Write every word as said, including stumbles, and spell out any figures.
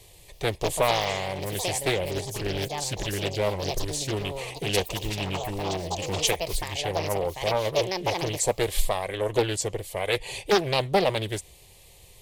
Tempo fa non esisteva, dove si, privile- si privilegiavano le professioni e le attitudini più di concetto, si diceva una volta, no? Ecco, il saper fare, l'orgoglio del saper fare, è una bella manifestazione